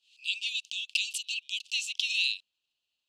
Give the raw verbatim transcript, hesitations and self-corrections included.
ನಂಗಿವತ್ತು ಕೆಲಸದಲ್ಲಿ ಬಡ್ತಿ ಸಿಕ್ಕಿದೆ.